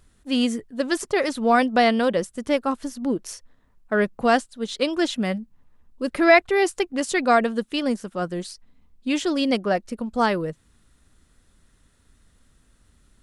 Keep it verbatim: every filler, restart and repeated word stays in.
These, the visitor is warned by a notice to take off his boots, a request which Englishmen, with characteristic disregard of the feelings of others, usually neglect to comply with.